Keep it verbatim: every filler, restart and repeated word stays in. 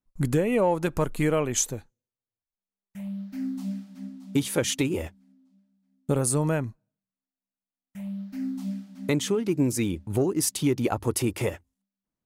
Gde je ovde parkiralište? Ich verstehe. Razumem. Entschuldigen Sie, wo ist hier die Apotheke?